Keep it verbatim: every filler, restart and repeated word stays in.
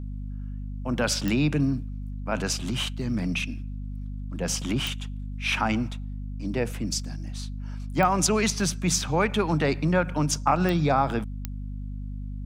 Und das Leben war das Licht der Menschen. Und das Licht scheint in der Finsternis. Ja, und so ist es bis heute und erinnert uns alle Jahre